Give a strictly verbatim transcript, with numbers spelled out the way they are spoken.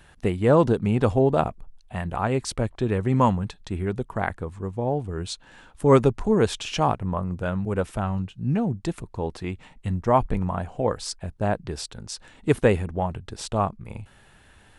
They yelled at me to hold up, and I expected every moment to hear the crack of revolvers, for the poorest shot among them would have found no difficulty in dropping my horse at that distance, if they had wanted to stop me.